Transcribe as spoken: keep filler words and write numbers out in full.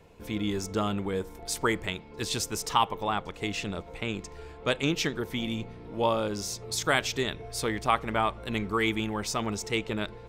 Graffiti is done with spray paint. It's just this topical application of paint. But ancient graffiti was scratched in. So you're talking about an engraving where someone has taken a,